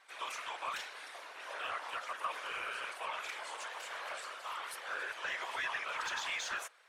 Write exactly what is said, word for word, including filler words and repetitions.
dozrudowali, jak, jak naprawdę walczyli z czegoś. Dla jego pojedynek wcześniejszy